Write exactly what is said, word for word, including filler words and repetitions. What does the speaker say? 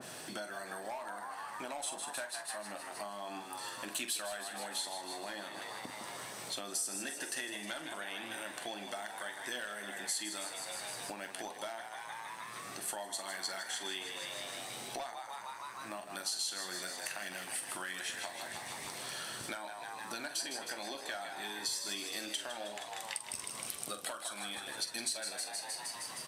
better underwater, and it also protects it from it um, and keeps their eyes moist on the land. So this is a nictitating membrane, and I'm pulling back right there, and you can see the when I pull it back, the frog's eye is actually black, not necessarily that kind of grayish color. Now, the next thing we're going to look at is the internal, the parts on the inside of the